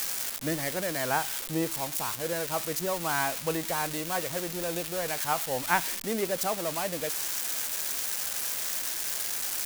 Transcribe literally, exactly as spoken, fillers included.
ไหนๆก็ไหนๆละมีของฝากให้ด้วยนะครับไปเที่ยวมาบริการดีมากอยากให้เป็นที่ระลึกด้วยนะครับผมอ่ะนี่มีกระเช้าผลไม้หนึ่งกระ